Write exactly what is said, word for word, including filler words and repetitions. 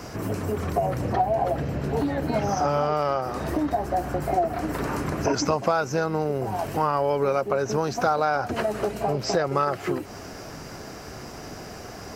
Ah, eles estão fazendo um, uma obra lá, parece que vão instalar um semáforo.